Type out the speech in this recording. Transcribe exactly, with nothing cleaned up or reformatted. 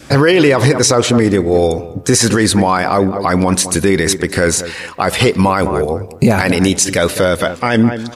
Really, I've hit the social media wall. This is the reason why I, I wanted to do this, because I've hit my wall, yeah. and it needs to go further. I'm